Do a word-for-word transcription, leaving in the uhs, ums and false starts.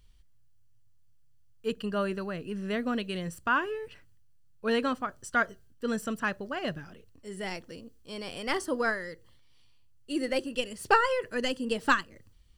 it can go either way. Either they're going to get inspired or they're going to start feeling some type of way about it. Exactly. And and that's a word. Either they can get inspired or they can get fired.